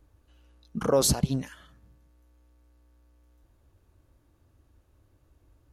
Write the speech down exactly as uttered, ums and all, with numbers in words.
Rosarina.